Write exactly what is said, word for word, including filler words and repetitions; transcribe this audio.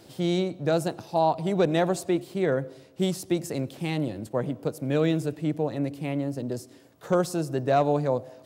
he doesn't haul, he would never speak here. He speaks in canyons where he puts millions of people in the canyons and just curses the devil. He'll